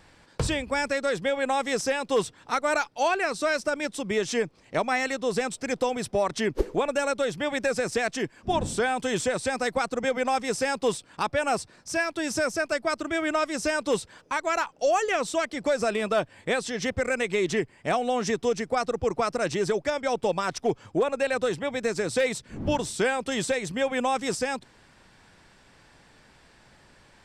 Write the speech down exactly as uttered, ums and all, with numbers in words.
cinquenta e dois mil e novecentos. Agora, olha só esta Mitsubishi. É uma L duzentos Triton Sport. O ano dela é dois mil e dezessete, por cento e sessenta e quatro mil e novecentos. Apenas cento e sessenta e quatro mil e novecentos. Agora, olha só que coisa linda. Este Jeep Renegade é um Longitude quatro por quatro a diesel, câmbio automático. O ano dele é dois mil e dezesseis, por cento e seis mil e novecentos.